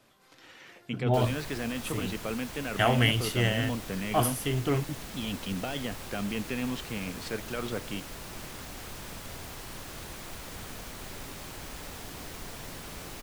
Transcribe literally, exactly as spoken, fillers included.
Incautaciones que se han hecho sí. principalmente en Armenia, pero también é... en Montenegro assim, y en Quimbaya. También tenemos que ser claros aquí.